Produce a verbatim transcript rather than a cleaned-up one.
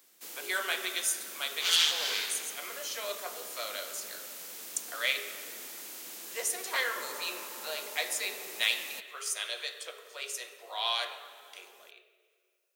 But here are my biggest, my biggest pullaways. I'm going to show a couple photos here, all right? This entire movie, like, I'd say ninety percent of it took place in broad